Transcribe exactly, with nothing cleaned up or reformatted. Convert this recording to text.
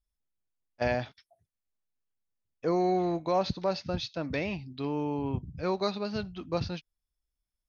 É, eu gosto bastante também do. Eu gosto bastante do, bastante.